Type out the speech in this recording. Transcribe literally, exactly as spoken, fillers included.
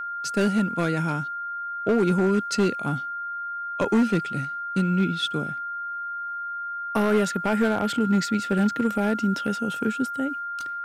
sted hen, hvor jeg har ro i hovedet til at, at udvikle en ny historie. Og jeg skal bare høre dig afslutningsvis, hvordan skal du fejre din tres års fødselsdag?